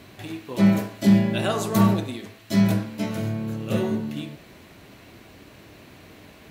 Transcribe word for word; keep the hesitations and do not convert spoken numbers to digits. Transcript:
People, the hell's wrong with you?